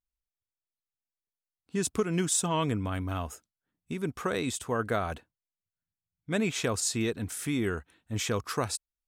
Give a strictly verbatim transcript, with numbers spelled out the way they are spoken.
He has put a new song in my mouth, even praise to our God. Many shall see it and fear, and shall trust